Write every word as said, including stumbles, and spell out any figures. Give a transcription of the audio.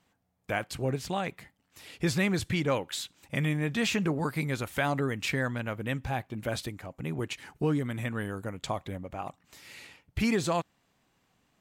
That's what it's like. His name is Pete Oakes, and in addition to working as a founder and chairman of an impact investing company, which William and Henry are going to talk to him about, Pete is also